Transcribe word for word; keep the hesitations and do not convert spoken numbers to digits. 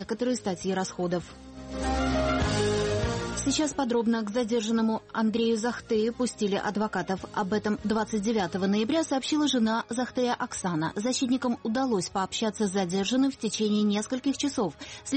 некоторые статьи расходов. Сейчас подробно. К задержанному Андрею Захтею пустили адвокатов. Об этом двадцать девятого ноября сообщила жена Захтея Оксана. Защитникам удалось пообщаться с задержанным в течение нескольких часов.